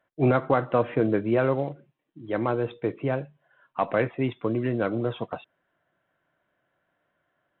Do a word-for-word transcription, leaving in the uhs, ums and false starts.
Una cuarta opción de diálogo, llamada especial, aparece disponible en algunas ocasiones.